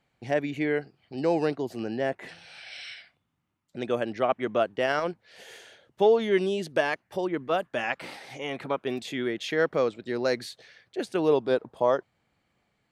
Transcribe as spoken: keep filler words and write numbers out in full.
heavy here, no wrinkles in the neck. And then go ahead and drop your butt down. Pull your knees back, pull your butt back, and come up into a chair pose with your legs just a little bit apart.